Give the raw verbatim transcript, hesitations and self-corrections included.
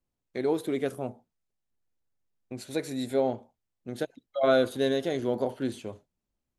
Et l'Euro, c'est tous les quatre ans. Donc c'est pour ça que c'est différent. Donc ça, euh, chez les Américains, ils jouent encore plus, tu vois.